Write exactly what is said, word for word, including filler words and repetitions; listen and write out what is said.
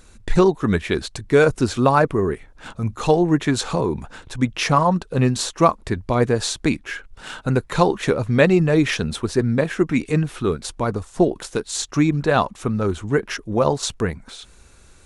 pilgrimages to Goethe's library and Coleridge's home to be charmed and instructed by their speech, and the culture of many nations was immeasurably influenced by the thoughts that streamed out from those rich well springs.